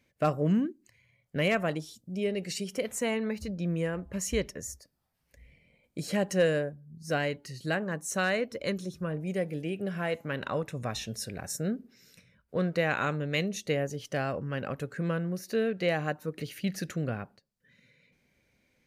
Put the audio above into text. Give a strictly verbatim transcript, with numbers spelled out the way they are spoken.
Warum? Naja, weil ich dir eine Geschichte erzählen möchte, die mir passiert ist. Ich hatte seit langer Zeit endlich mal wieder Gelegenheit, mein Auto waschen zu lassen. Und der arme Mensch, der sich da um mein Auto kümmern musste, der hat wirklich viel zu tun gehabt.